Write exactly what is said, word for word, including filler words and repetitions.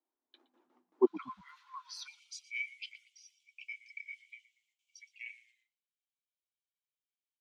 With the arrival of service engines, the Atlantic Avenue was again